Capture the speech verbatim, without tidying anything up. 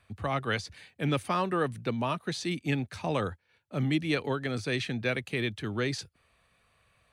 Progress and the founder of Democracy in Color, a media organization dedicated to race